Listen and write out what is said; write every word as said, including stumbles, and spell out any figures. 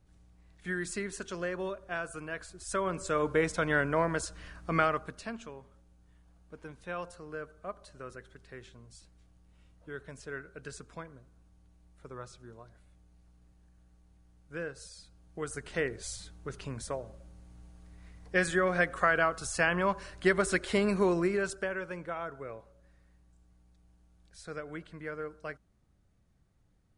If you receive such a label as the next so-and-so based on your enormous amount of potential, but then fail to live up to those expectations, you are considered a disappointment for the rest of your life. This was the case with King Saul. Israel had cried out to Samuel, "Give us a king who will lead us better than God will, so that we can be other like."